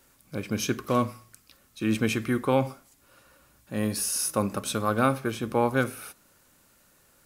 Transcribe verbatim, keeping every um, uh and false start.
Graliśmy szybko, dzieliliśmy się piłką i stąd ta przewaga w pierwszej połowie.